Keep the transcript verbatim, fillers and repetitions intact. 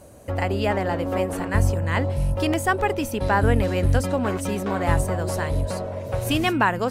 Secretaría de la Defensa Nacional, quienes han participado en eventos como el sismo de hace dos años. Sin embargo,